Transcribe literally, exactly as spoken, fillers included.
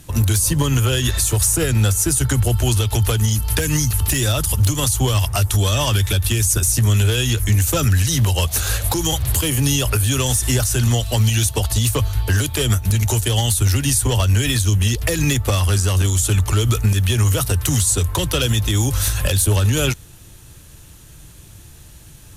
de Simone Veil sur scène. C'est ce que propose la compagnie Tani Théâtre demain soir à Thouars avec la pièce Simone Veil, une femme libre. Comment prévenir violence et harcèlement en milieu sportif? Le thème d'une conférence jeudi soir à Neuilly-les-Aubiers. Elle n'est pas réservée au seul club, mais bien ouverte à tous. Quant à la météo, elle sera nuageuse.